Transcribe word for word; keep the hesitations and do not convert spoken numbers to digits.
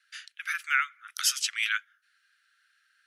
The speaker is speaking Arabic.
نبحث معه عن قصص جميلة